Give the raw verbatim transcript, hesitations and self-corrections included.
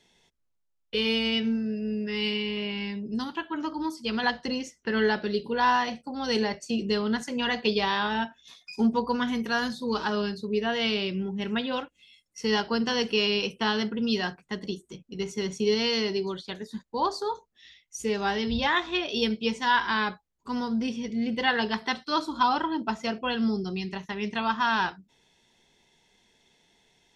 Eh, me- no recuerdo cómo se llama la actriz, pero la película es como de la chi- de una señora que ya un poco más entrada en su, a- en su vida de mujer mayor, se da cuenta de que está deprimida, que está triste, y de- se decide divorciar de su esposo, se va de viaje y empieza a, como dije, literal, a gastar todos sus ahorros en pasear por el mundo, mientras también trabaja